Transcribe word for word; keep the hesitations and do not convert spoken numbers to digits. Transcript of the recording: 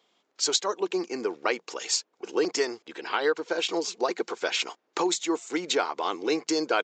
So start looking in the right place. With LinkedIn, you can hire professionals like a professional. Post your free job on linkedin dot